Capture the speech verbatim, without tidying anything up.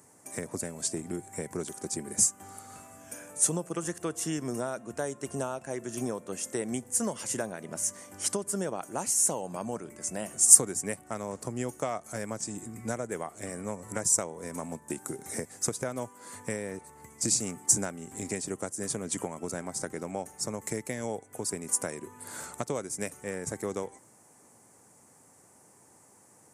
えー、保全をしている、えー、プロジェクトチームです。そのプロジェクトチームが具体的なアーカイブ事業としてみっつの柱があります。ひとつめはらしさを守るですね。そうですね。あの富岡町ならではのらしさを守っていく、そしてあの、えー、地震、津波、原子力発電所の事故がございましたけれども、その経験を後世に伝える。あとはですね、えー、先ほど